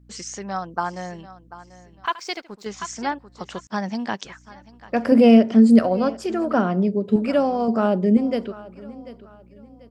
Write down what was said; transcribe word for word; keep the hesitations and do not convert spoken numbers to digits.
수 있으면 나는 확실히 고칠 수 있으면 더 좋다는 생각이야. 그러니까 그게 단순히 언어 치료가 아니고 독일어가 느는데도